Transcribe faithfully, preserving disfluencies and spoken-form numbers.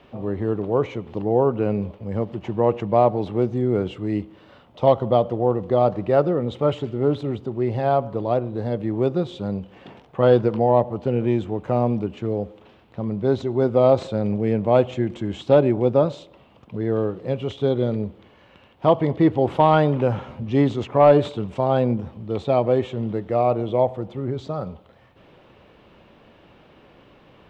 We're here to worship the Lord, and we hope that you brought your Bibles with you as we talk about the Word of God together, and especially the visitors that we have. Delighted to have you with us, and pray that more opportunities will come, that you'll come and visit with us, and we invite you to study with us. We are interested in helping people find Jesus Christ and find the salvation that God has offered through His Son.